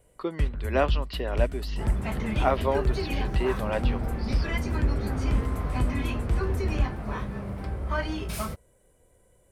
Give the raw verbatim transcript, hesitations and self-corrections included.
Commune de L'Argentière-la-Bessée, avant de se jeter dans la Durance.